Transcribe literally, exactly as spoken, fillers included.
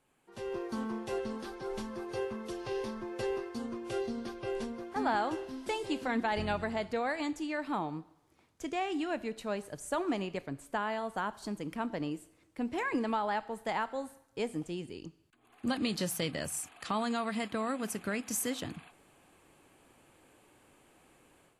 Hello, thank you for inviting Overhead Door into your home. Today you have your choice of so many different styles, options, and companies. Comparing them all apples to apples isn't easy. Let me just say this, calling Overhead Door was a great decision.